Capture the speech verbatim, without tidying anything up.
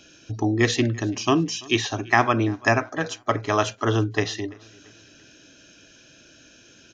componguessin cançons i cercaven intèrprets perquè les presentessin.